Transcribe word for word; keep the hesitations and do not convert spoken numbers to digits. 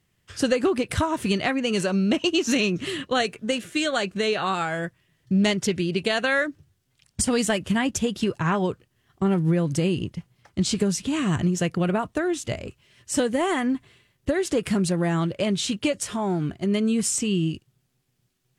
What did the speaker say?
So they go get coffee and everything is amazing. Like, they feel like they are meant to be together. So he's like, can I take you out on a real date? And she goes, yeah. And he's like, what about Thursday? So then Thursday comes around and she gets home and then you see